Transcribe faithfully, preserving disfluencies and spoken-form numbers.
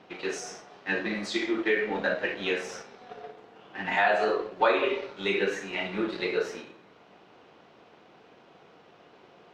which is, has been instituted more than thirty years and has a wide legacy and huge legacy.